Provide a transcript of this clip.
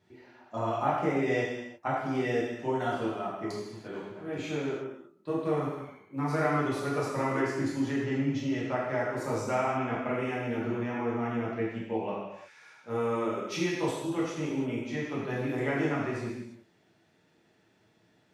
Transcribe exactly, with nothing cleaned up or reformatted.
Uh, aké je, aký je tvoj názor na tie Luciferovky? Vieš, toto nazeráme do sveta spravodajských služieb, kde nič nie je také, ako sa zdá ani na prvý, ani na druhý, ani na tretí pohľad. Uh, či je to skutočný únik, či je to riadená